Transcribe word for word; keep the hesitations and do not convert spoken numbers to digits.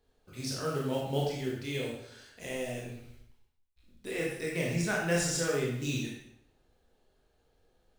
He's earned a multi-year deal, and it, again, he's not necessarily a need.